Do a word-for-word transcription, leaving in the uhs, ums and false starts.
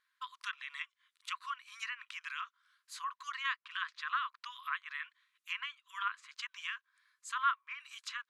ᱩᱛᱟᱹᱨ ᱞᱤᱱᱟᱹᱧ ᱡᱚᱠᱷᱚᱱ ᱤᱧᱨᱮᱱ ᱜᱤᱫᱽᱨᱟᱹ ᱥᱚᱲᱠᱚ ᱨᱮᱭᱟᱜ ᱠᱞᱟᱥ ᱪᱟᱞᱟᱣ ᱚᱠᱛᱚ ᱟᱡᱨᱮᱱ ᱮᱱᱮᱡ ᱚᱲᱟᱜ ᱥᱮᱪᱮᱫᱤᱭᱟᱹ ᱥᱟᱞᱟᱜ ᱵᱤᱱ ᱤᱪᱪᱷᱟᱹ